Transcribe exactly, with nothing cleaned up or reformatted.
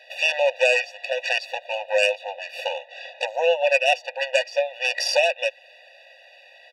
Female days, the country's football grounds will be full. The rule when it has to bring back some of the excitement